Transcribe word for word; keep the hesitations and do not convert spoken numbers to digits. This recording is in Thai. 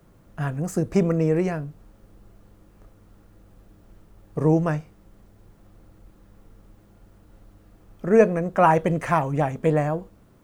อ่านหนังสือพิมพ์มณีหรือยังรู้ไหมเรื่องนั้นกลายเป็นข่าวใหญ่ไปแล้ว